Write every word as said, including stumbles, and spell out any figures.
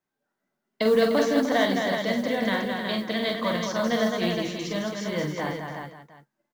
Europa central y septentrional entra en el corazón de la civilización occidental.